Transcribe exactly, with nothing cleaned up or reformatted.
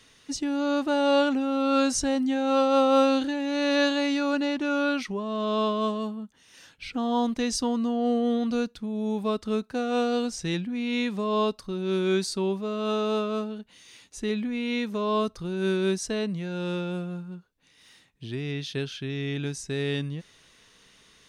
yeux vers le Seigneur et rayonnez de joie. Chantez son nom de tout votre cœur, c'est lui votre Sauveur, c'est lui votre Seigneur. J'ai cherché le Seigneur.